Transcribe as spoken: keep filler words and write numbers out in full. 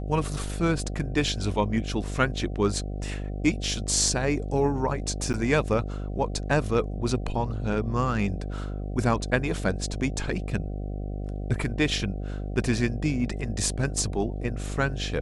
one of the first conditions of our mutual friendship was each should say or write to the other whatever was upon her mind, without any offence to be taken, a condition that is indeed indispensable in friendship.